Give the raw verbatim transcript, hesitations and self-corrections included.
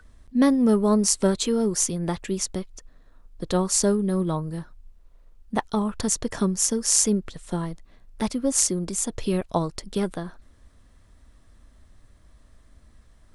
Men were once virtuosi in that respect, but are so no longer. The art has become so simplified that it will soon disappear altogether.